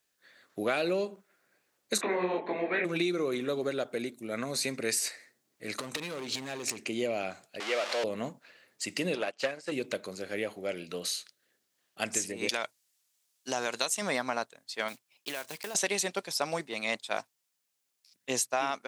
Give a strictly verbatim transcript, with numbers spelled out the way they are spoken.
Jugalo. Es como, como ver un libro y luego ver la película, ¿no? Siempre es... El contenido original es el que lleva, lleva todo, ¿no? Si tienes la chance, yo te aconsejaría jugar el dos. Antes sí, de ver. La, la verdad sí me llama la atención. Y la verdad es que la serie siento que está muy bien hecha. Está,